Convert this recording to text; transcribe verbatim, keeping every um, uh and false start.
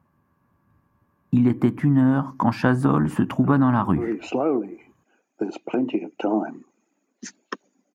Il était une heure quand Chazolles se trouva dans la rue.